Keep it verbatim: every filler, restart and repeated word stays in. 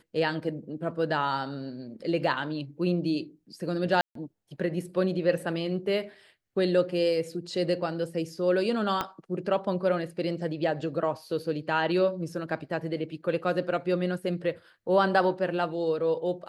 e anche proprio da um, legami, quindi secondo me già ti predisponi diversamente. Quello che succede quando sei solo, io non ho purtroppo ancora un'esperienza di viaggio grosso solitario, mi sono capitate delle piccole cose, però più o meno sempre o andavo per lavoro o